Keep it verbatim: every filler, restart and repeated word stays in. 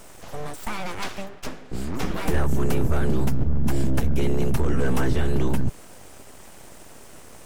Malafu ni vanu, lekeni mkolwe majandu.